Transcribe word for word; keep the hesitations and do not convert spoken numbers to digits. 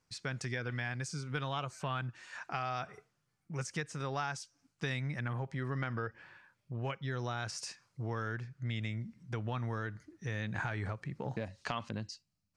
spent together, man. This has been a lot of fun. Uh, let's get to the last thing, and I hope you remember what your last word, meaning the one word, and how you help people. Yeah, confidence.